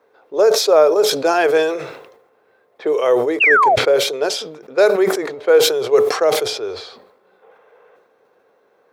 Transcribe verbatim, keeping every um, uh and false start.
Let's, uh, let's dive in to our weekly confession. That's, that weekly confession is what prefaces